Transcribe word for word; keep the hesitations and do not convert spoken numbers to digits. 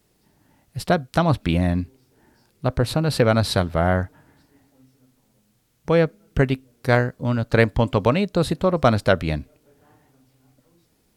Está, estamos bien. Las personas se van a salvar. Voy a predicar unos tres puntos bonitos y todos van a estar bien.